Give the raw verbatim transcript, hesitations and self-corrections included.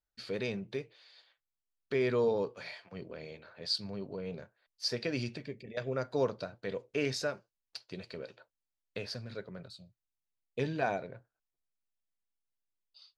diferente, pero es muy buena, es muy buena. Sé que dijiste que querías una corta, pero esa tienes que verla. Esa es mi recomendación. Es larga.